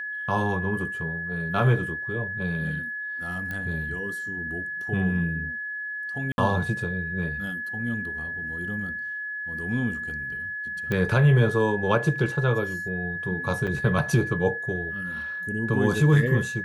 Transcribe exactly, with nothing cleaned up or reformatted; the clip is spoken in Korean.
아, 너무 좋죠. 예, 남해도 좋고요. 예, 네, 남해, 예, 여수, 목포, 음, 뭐 아, 통영, 진짜, 예, 네. 네, 통영도 가고 뭐 이러면 어, 너무너무 좋겠는데요, 진짜. 네, 다니면서 뭐 맛집들 찾아가지고 또 음, 가서 이제 맛집에서 먹고 네. 또 그리고 뭐 이제 쉬고 싶으면 배, 쉬고.